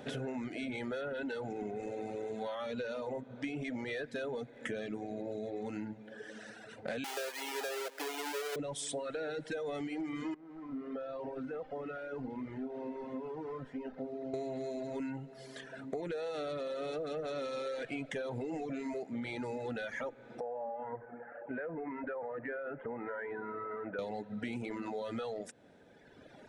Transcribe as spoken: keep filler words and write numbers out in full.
زادتهم إيمانا وعلى ربهم يتوكلون الذين يقيمون الصلاة ومما رزقناهم ينفقون أولئك هم المؤمنون حقا لهم درجات عند ربهم ومغفرة